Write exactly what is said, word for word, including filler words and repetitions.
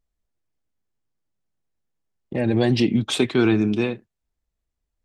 Yani bence yüksek öğrenimde